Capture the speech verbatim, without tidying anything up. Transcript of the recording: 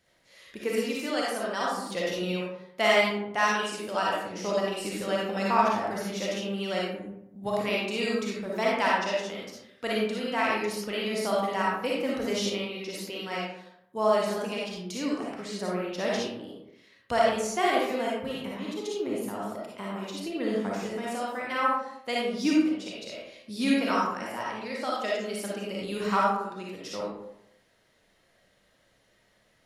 Because if you feel like someone else is judging you, then that makes you feel out of control. That makes you feel like, oh my gosh, that person's judging me. Like, what can I do to prevent that judgment? But in doing that, you're just putting yourself in that victim position and you're just being like, well, there's nothing I can do. That person's already judging me. But instead, if you're like, wait, am I judging myself? Like, am I just being really harsh with myself right now? Then you can change it. You can optimize that. And your self-judgment is something that you have complete control.